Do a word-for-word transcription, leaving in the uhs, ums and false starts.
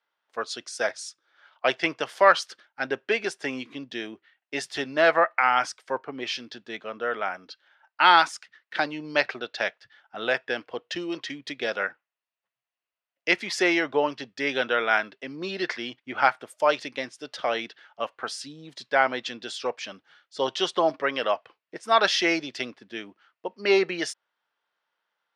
for success. I think the first and the biggest thing you can do is to never ask for permission to dig on their land. Ask, can you metal detect, and let them put two and two together. If you say you're going to dig on their land, immediately you have to fight against the tide of perceived damage and disruption, so just don't bring it up. It's not a shady thing to do, but maybe a